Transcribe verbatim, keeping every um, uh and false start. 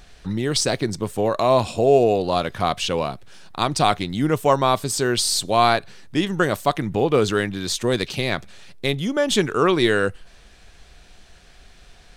Mere seconds before, a whole lot of cops show up. I'm talking uniform officers, SWAT. They even bring a fucking bulldozer in to destroy the camp. And you mentioned earlier